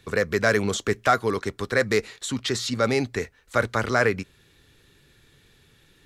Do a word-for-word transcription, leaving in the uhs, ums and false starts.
Dovrebbe dare uno spettacolo che potrebbe successivamente far parlare di...